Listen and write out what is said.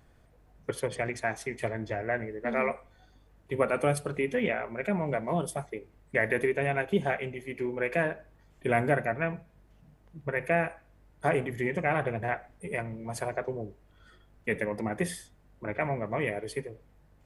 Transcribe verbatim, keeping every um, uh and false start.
bersosialisasi, jalan-jalan gitu. Nah, hmm. kalau dibuat aturan seperti itu ya mereka mau nggak mau harus vaksin. Nggak ada ceritanya lagi hak individu mereka dilanggar karena mereka hak individu itu kalah dengan hak yang masyarakat umum. Ya otomatis mereka mau nggak mau ya harus itu.